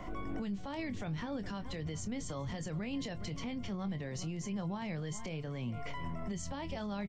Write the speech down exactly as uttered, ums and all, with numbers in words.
When fired from helicopter, this missile has a range up to ten kilometers using a wireless data link. The Spike L R